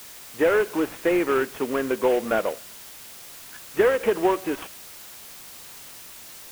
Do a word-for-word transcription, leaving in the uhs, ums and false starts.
Derek was favored to win the gold medal. Derek had worked his